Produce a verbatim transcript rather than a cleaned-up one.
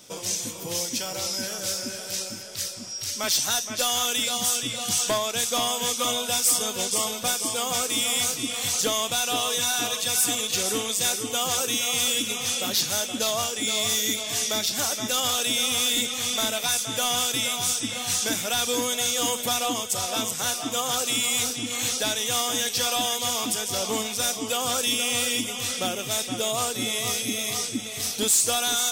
مشهد داری بار گام و گل دسته و گنبد داری جا برای هر کسی که روزت داری مشهد داری مشهد داری مرقد داری مهربونی و فراتر از حد داری دریای کرامات زبون زد داری مرقد داری دوست دارم